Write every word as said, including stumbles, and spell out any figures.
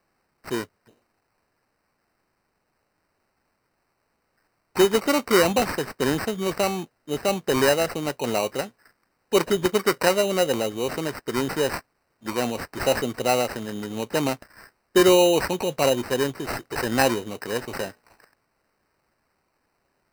Sí. Pues yo creo que ambas experiencias no están, no están peleadas una con la otra, porque yo creo que cada una de las dos son experiencias, digamos, quizás centradas en el mismo tema, pero son como para diferentes escenarios, ¿no crees? O sea,